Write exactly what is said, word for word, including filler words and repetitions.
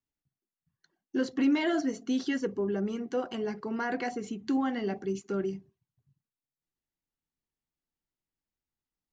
Los primeros vestigios de poblamiento en la comarca se sitúan en la Prehistoria.